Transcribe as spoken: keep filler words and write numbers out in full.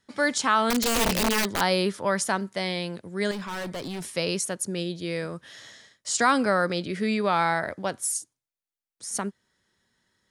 super challenging in your life or something really hard that you faced that's made you stronger or made you who you are? What's some